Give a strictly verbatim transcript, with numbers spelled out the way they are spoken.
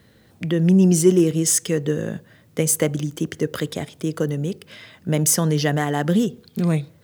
de minimiser les risques de, d'instabilité puis de précarité économique, même si on n'est jamais à l'abri. Oui.